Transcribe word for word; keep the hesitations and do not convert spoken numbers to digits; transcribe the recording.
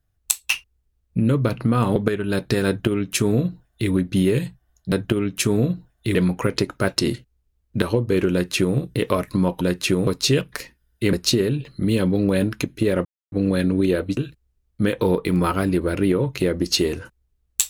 Nobert Mao obedo latelo adul cung i wi bye adul cung i Democratic Party, dok obedo lacung i ot mok lacung ocik i acel mia abongwen ki pyera abongwen wiye abic me o i mwaka alip aryo ki abicel.